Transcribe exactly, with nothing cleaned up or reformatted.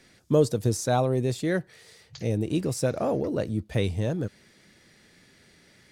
most of his salary this year. And the Eagles said, oh, we'll let you pay him.